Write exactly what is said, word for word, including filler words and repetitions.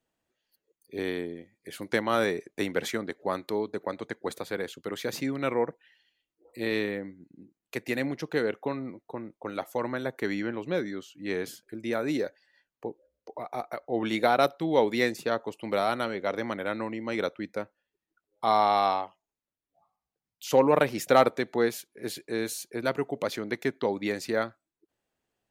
eh, es un tema de, de inversión, de cuánto, de cuánto te cuesta hacer eso. Pero sí ha sido un error eh, que tiene mucho que ver con, con, con la forma en la que viven los medios, y es el día a día. Po, a, a obligar a tu audiencia acostumbrada a navegar de manera anónima y gratuita a solo a registrarte, pues es, es, es la preocupación de que tu audiencia